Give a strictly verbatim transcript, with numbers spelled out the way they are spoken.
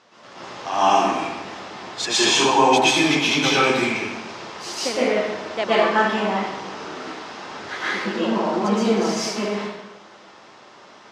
ああ、接触は起きてるに禁じられている。知ってる。でも関係ない。でも応じるのは知ってる。